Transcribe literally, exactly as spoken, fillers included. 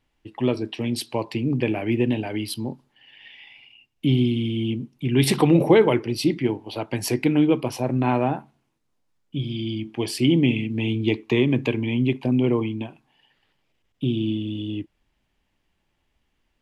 películas de Trainspotting, de la vida en el abismo, y, y lo hice como un juego al principio, o sea, pensé que no iba a pasar nada, y pues sí, me, me inyecté, me terminé inyectando heroína, y